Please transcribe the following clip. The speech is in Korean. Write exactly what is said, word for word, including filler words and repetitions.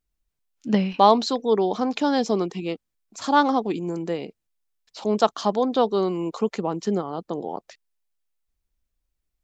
네. 마음속으로 한켠에서는 되게 사랑하고 있는데 정작 가 본 적은 그렇게 많지는 않았던 것 같아요.